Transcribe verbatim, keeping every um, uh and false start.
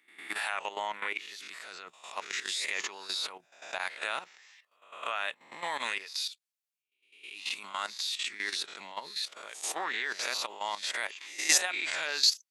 you have a long wait just because a publisher's schedule is so backed up, but normally it's eighteen months, two years at the most, but four years, that's a long stretch. Is that because